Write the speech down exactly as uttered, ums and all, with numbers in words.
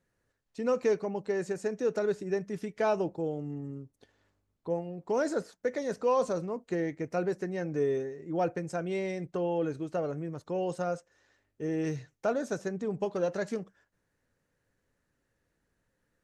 sino que como que se ha sentido tal vez identificado con, con, con esas pequeñas cosas, ¿no? Que, que tal vez tenían de igual pensamiento, les gustaban las mismas cosas, eh, tal vez se ha sentido un poco de atracción.